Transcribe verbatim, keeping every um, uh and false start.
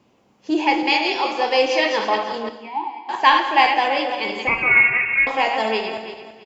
He had many observations about India, some flattering and some unflattering.